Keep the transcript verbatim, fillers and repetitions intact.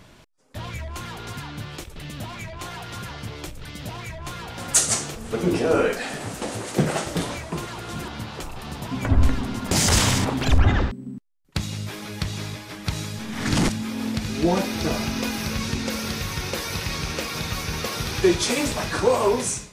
Looking good. What the? They changed my clothes?